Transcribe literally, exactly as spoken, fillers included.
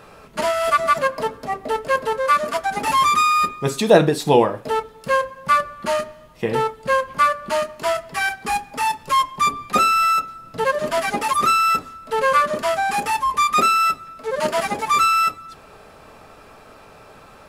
Let's do that a bit slower. Okay.